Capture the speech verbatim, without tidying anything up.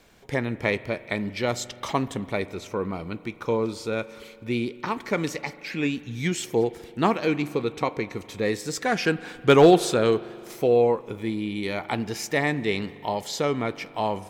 pen and paper and just contemplate this for a moment, because uh, the outcome is actually useful not only for the topic of today's discussion, but also for the uh, understanding of so much of